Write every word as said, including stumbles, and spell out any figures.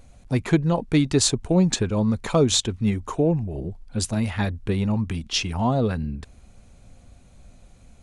They could not be disappointed on the coast of New Cornwall as they had been on Beechey Island.